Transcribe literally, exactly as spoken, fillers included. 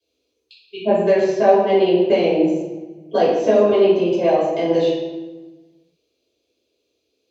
Because there's so many things, like, so many details in the sh